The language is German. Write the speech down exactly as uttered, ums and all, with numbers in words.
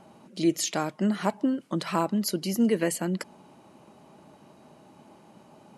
Mitgliedstaaten hatten und haben zu diesen Gewässern